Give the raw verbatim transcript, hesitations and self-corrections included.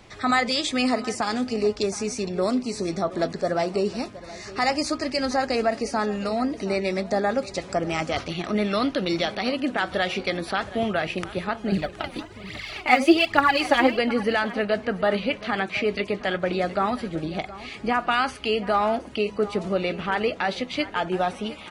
हमारे देश में हर किसानों के लिए केसीसी लोन की सुविधा उपलब्ध करवाई गई है। हालांकि सूत्र के अनुसार कई बार किसान लोन लेने में दलालों के चक्कर में आ जाते हैं। उन्हें लोन तो मिल जाता है, लेकिन प्राप्त राशि के अनुसार पूर्ण राशि इनके हाथ नहीं लग पाती। ऐसी ही एक कहानी साहिबगंज जिला अंतर्गत बरहेट थाना क्षेत्र के तलबड़िया गांव से जुड़ी है, जहां पास के गांव के कुछ भोले भाले अशिक्षित आदिवासी